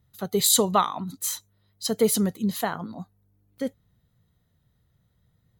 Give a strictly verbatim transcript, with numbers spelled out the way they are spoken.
för att det är så varmt. Så att det är som ett inferno. Det...